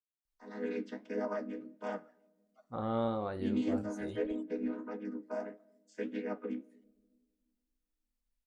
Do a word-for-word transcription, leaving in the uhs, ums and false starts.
A la derecha queda Valledupar. Ah, Valledupar, Viniendo sí. desde el interior Valledupar, se llega a Prince.